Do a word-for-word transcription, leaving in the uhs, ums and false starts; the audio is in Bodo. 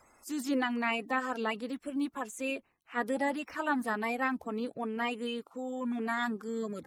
जुजिनांनाय दाहार लागिरिफोरनि फारसे हादोरारि खालामजानाय रांख'नि अननाय गैयैखौ नुना आं गोमोदों।